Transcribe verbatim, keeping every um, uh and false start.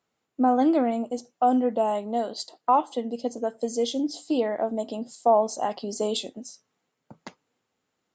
Malingering is underdiagnosed, often because of the physician's fear of making false accusations.